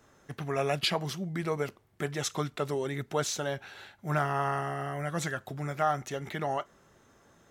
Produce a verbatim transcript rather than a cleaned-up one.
e proprio la lanciamo subito per, per gli ascoltatori, che può essere una, una cosa che accomuna tanti, anche no.